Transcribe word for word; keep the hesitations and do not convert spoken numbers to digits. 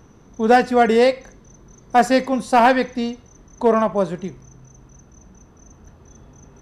उदाचीवाडी एक असे एकूण सहा व्यक्ती कोरोना पॉझिटिव्ह।